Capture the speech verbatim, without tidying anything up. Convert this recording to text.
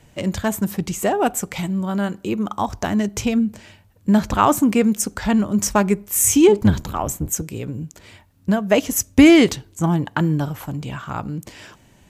Interessen für dich selber zu kennen, sondern eben auch deine Themen nach draußen geben zu können und zwar gezielt nach draußen zu geben. Ne, welches Bild sollen andere von dir haben?